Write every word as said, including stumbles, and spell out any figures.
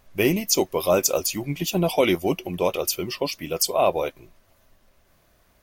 Bailey zog bereits als Jugendlicher nach Hollywood, um dort als Filmschauspieler zu arbeiten.